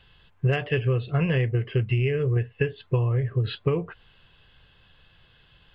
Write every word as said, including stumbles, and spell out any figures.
that it was unable to deal with this boy who spoke